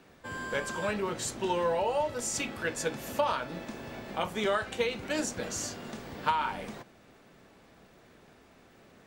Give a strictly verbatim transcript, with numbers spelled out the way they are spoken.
that's going to explore all the secrets and fun of the arcade business. Hi.